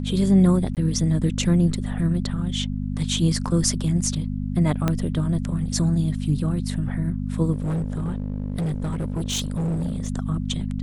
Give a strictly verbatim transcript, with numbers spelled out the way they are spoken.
She doesn't know that there is another turning to the Hermitage, that she is close against it, and that Arthur Donnithorne is only a few yards from her, full of one thought, and a thought of which she only is the object.